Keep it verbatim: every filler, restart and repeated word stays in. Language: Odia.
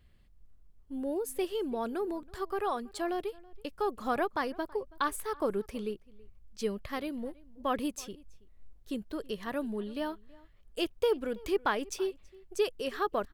ମୁଁ ସେହି ମନୋମୁଗ୍ଧକର ଅଞ୍ଚଳରେ ଏକ ଘର ପାଇବାକୁ ଆଶା କରୁଥିଲି, ଯେଉଁଠାରେ ମୁଁ ବଢ଼ିଛି, କିନ୍ତୁ ଏହାର ମୂଲ୍ୟ ଏତେ ବୃଦ୍ଧି ପାଇଛି ଯେ ଏହା ବର୍ତ୍ତମାନ